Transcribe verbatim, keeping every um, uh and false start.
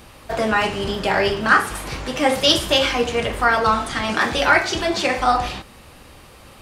The My Beauty Diary masks because they stay hydrated for a long time and they are cheap and cheerful.